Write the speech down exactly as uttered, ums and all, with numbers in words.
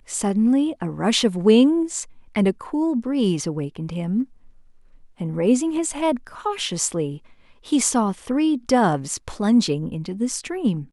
Suddenly, a rush of wings and a cool breeze awakened him, and raising his head cautiously, he saw three doves plunging into the stream.